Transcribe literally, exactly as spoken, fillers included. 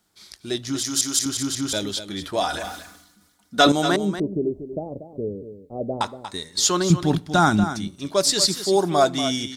le giustizie allo spirituale. Dal momento che le carte adatte sono importanti in qualsiasi forma di